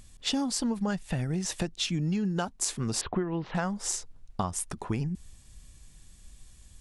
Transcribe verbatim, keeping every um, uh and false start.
"Shall some of my fairies fetch you new nuts from the squirrel's house?" asked the Queen.